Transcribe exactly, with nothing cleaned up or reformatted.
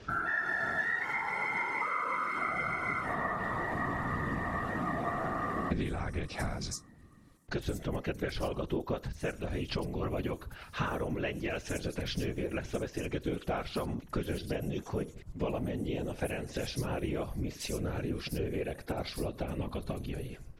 Világegyház. Köszöntöm a kedves hallgatókat, Szerdahelyi Csongor vagyok. Három lengyel szerzetes nővér lesz a beszélgetők társam. Közös bennük, hogy valamennyien a Ferences Mária Misszionárius Nővérek Társulatának a tagjai.